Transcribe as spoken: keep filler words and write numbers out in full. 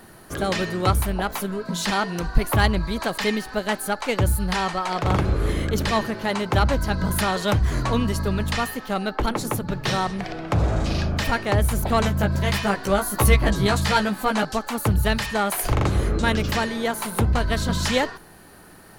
Ich glaube, du hast einen absoluten Schaden und pickst einen Beat, auf dem ich bereits abgerissen habe, aber ich brauche keine Double-Time-Passage, um dich dummen Spastika mit Punches zu begraben. Fucker, es ist Collet am Dreckstag, du hast so circa die Ausstrahlung von der Bockwurst im Senfglas. Meine Quali hast du super recherchiert?